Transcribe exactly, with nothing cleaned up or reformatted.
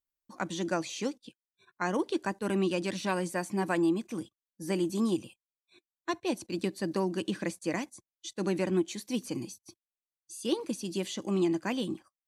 обжигал щеки, а руки, которыми я держалась за основание метлы, заледенели. Опять придется долго их растирать, чтобы вернуть чувствительность. Сенька, сидевший у меня на коленях,